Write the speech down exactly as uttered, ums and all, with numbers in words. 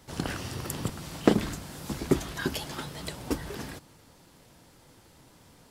Knocking on the door.